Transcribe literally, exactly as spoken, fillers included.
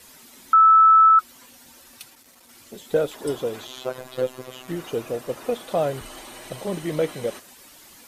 This test is a second test with a skew sigil, but this time I'm going to be making a